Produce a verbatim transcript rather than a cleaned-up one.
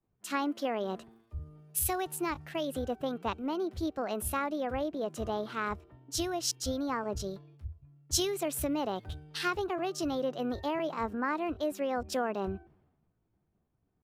time period. So it's not crazy to think that many people in Saudi Arabia today have Jewish genealogy. Jews are Semitic, having originated in the area of modern Israel, Jordan.